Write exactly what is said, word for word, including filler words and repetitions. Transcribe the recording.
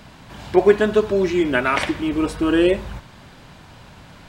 Pokud tento použiju na nástupní prostory,